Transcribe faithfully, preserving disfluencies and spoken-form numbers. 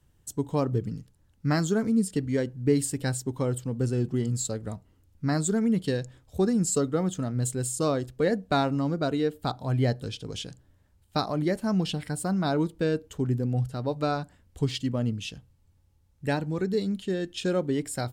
کسب و کار ببینید. منظورم این نیست که بیاید بیس کسب و کارتون رو بذارید روی اینستاگرام. منظورم اینه که خود اینستاگرامتون هم مثل سایت باید برنامه برای فعالیت داشته باشه. فعالیت هم مشخصاً مربوط به تولید محتوا و پشتیبانی میشه. در مورد اینکه چرا به یک صفحه